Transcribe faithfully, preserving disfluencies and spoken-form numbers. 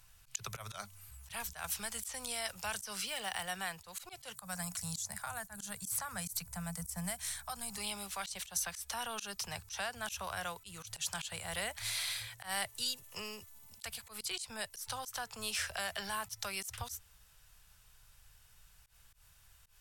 Czy to prawda? Prawda. W medycynie bardzo wiele elementów, nie tylko badań klinicznych, ale także i samej stricte medycyny odnajdujemy właśnie w czasach starożytnych, przed naszą erą i już też naszej ery. I tak jak powiedzieliśmy, sto ostatnich lat to jest post